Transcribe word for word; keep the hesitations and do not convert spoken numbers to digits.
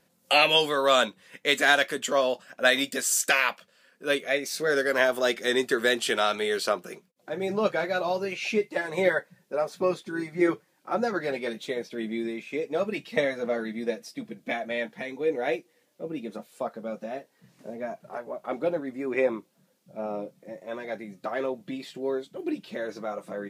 I'm overrun. It's out of control, and I need to stop. Like, I swear they're gonna have, like, an intervention on me or something. I mean, look, I got all this shit down here that I'm supposed to review. I'm never gonna get a chance to review this shit. Nobody cares if I review that stupid Batman Penguin, right? Nobody gives a fuck about that. And I got, I, I'm gonna review him, uh, and I got these Dino Beast Wars. Nobody cares about if I review